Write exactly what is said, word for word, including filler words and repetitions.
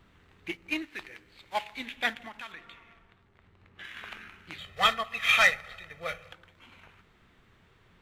The incidence of infant mortality is one of the highest in the world.